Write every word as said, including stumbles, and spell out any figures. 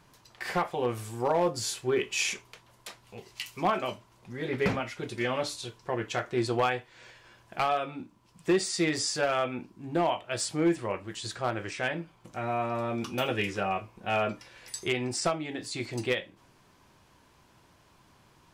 couple of rods which might not really be much good, to be honest. I'll probably chuck these away. Um, this is um, not a smooth rod, which is kind of a shame. Um, none of these are. Um, in some units you can get